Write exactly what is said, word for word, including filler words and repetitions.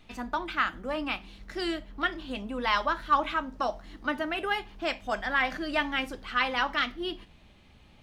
ฉันต้องถามด้วยไงคือมันเห็นอยู่แล้วว่าเขาทำตกมันจะไม่ด้วยเหตุผลอะไรคือยังไงสุดท้ายแล้วการที่